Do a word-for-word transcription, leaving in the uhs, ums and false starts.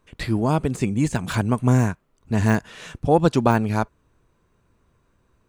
ถือว่าเป็นสิ่งที่สำคัญมากๆนะฮะเพราะว่าปัจจุบันครับ